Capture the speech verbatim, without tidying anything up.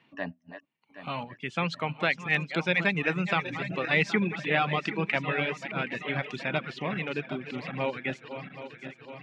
Oh, okay. Sounds complex. And to a certain extent, it doesn't sound simple. I assume there are multiple cameras uh, that you have to set up as well in order to, to somehow, I guess,